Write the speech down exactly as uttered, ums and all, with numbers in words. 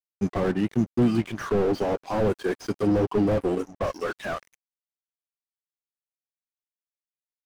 Party completely controls all politics at the local level in Butler County.